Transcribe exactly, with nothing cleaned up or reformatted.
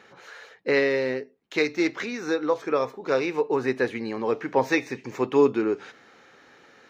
et, qui a été prise lorsque le Rav Kook arrive aux États-Unis. On aurait pu penser que c'est une photo de